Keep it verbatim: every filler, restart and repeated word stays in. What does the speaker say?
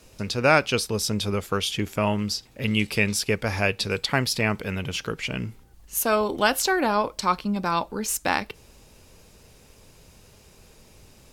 And to that, just listen to the first two films, and you can skip ahead to the timestamp in the description. So let's start out talking about respect.